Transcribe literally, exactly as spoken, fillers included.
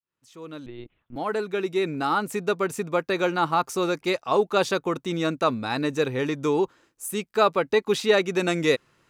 ಷೋನಲ್ಲಿ ಮಾಡೆಲ್ಗಳಿಗೆ ನಾನ್ ಸಿದ್ಧಪಡ್ಸಿದ್ ಬಟ್ಟೆಗಳ್ನ ಹಾಕ್ಸೋದಕ್ಕೆ ಅವ್ಕಾಶ ಕೊಡ್ತೀನಿ ಅಂತ ಮ್ಯಾನೇಜರ್ ಹೇಳಿದ್ದು ಸಿಕ್ಕಾಪಟ್ಟೆ ಖುಷಿ ಆಗಿದೆ ನಂಗೆ.